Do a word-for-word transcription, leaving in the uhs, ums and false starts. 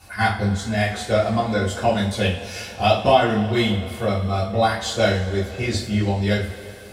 happens next. Uh, among those commenting, uh, Byron Ween from uh, Blackstone with his view on the